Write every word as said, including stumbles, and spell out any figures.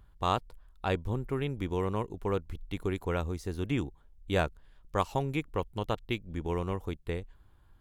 পাঠ আভ্যন্তৰীণ বিৱৰণৰ ওপৰত ভিত্তি কৰি কৰা হৈছে যদিও ইয়াক প্ৰাসংগিক প্ৰত্নতাত্ত্বিক বিৱৰণৰ সৈতে